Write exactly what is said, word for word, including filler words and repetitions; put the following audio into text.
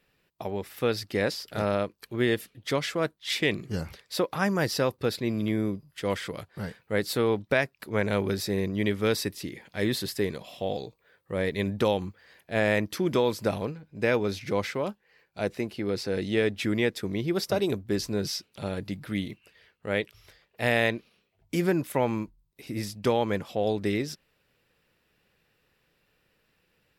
our first guest, uh, with Joshua Chin. Yeah. So I myself personally knew Joshua. Right. Right. So back when I was in university, I used to stay in a hall, right, in a dorm. And two doors down, there was Joshua. I think he was a year junior to me. He was studying a business uh, degree, right? And even from his dorm and hall days,